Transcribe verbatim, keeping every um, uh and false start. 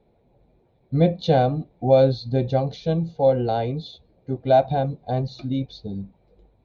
Mitcham was the junction for lines to Clapham and Sleep's Hill.